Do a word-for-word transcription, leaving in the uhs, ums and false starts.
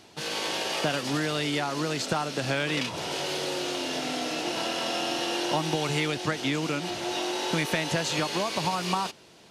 that it really, uh, really started to hurt him. On board here with Brett Youlden, doing a fantastic job right behind Mark.